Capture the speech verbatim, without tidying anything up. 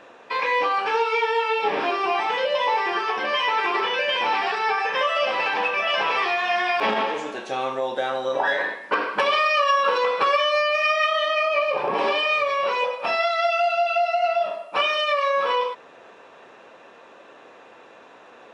Here's with the tone rolled down a little bit.